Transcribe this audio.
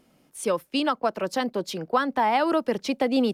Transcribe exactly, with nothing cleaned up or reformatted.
fino a quattrocentocinquanta euro per cittadini